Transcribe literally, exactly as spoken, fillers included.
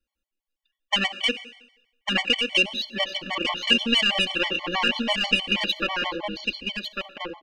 En aquest, en aquell temps, les informacions més rellevants més més més més més